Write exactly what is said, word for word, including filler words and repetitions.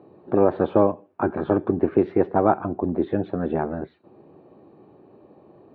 però l'assessor, el tresor pontifici, estava en condicions sanejades.